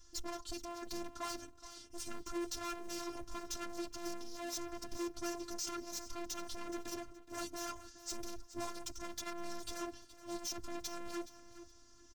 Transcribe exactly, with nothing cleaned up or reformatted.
This ball keep our data private. If you approve time, mail or proton weekly, user with the blue plan, you can start using Proton Calendar Beta right now. Simply log into Proton Mail account and use your Proton Mail.